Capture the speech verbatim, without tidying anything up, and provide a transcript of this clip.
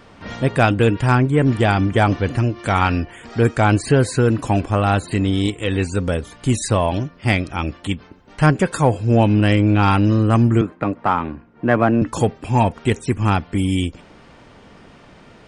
ในการเดินทางเยี่ยมยามอย่างเป็นทางการโดยการเสื้อเชิญของพระราชินีเอลิซาเบธที่สองแห่งอังกฤษท่านจะเข้าร่วมในงานล้ำลึกต่างๆในวันครบรอบเจ็ดสิบห้าปี